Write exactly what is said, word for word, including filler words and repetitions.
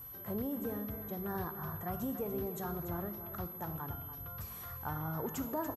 комедия жана трагедия деген жанрлары калыптанган. Учурда